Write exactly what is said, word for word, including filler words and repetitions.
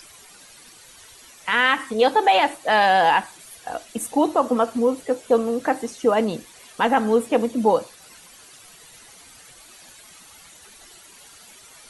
Ah, sim, eu também as- ah, as- ah, escuto algumas músicas que eu nunca assisti o anime, mas a música é muito boa.